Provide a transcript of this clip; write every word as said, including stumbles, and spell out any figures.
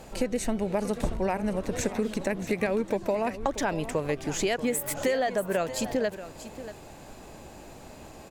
Kiedyś on był bardzo popularny, bo te przepiórki tak biegały po polach. Oczami człowiek już je. Jest tyle dobroci, tyle